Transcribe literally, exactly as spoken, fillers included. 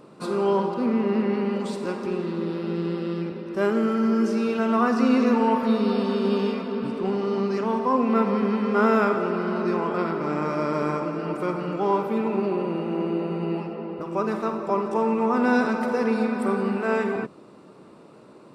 صراط مستقيم تنزيل العزيز الرحيم لتنذر قوما ما أنذر آباؤهم فهم غافلون لقد حق القول على أكثرهم فهم لا يؤمنون